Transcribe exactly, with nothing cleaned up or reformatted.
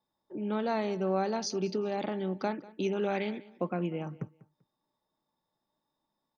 Nola edo hala zuritu beharra neukan idoloaren jokabidea.